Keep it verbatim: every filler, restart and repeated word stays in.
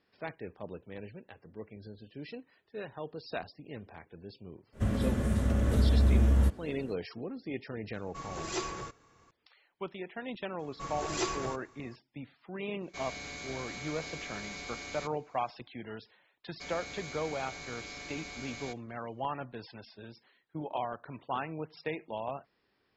effective public management at the Brookings Institution to help assess the impact of this move. So let's just in plain English, what is the Attorney General calling for? What the Attorney General is calling for is the freeing up for U S attorneys, for federal prosecutors, to start to go after state legal marijuana businesses who are complying with state law